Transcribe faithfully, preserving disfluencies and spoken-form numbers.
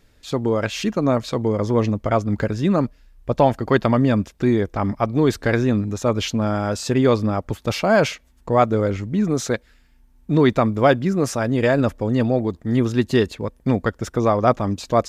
Все было рассчитано, все было разложено по разным корзинам. Потом в какой-то момент ты там одну из корзин достаточно серьезно опустошаешь, вкладываешь в бизнесы, ну и там два бизнеса, они реально вполне могут не взлететь. Вот, ну, как ты сказал, да, там ситуация